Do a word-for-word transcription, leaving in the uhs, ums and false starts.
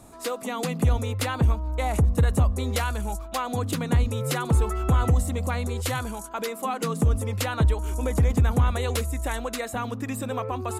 So pian when pion me pian me home, yeah, to the top in yam home. One more chim and I meet yam so. One more see me cry me jam home. I've been for those who want to be piano joe. Who made it in a while my wasted time with the assignment to this in my pampas.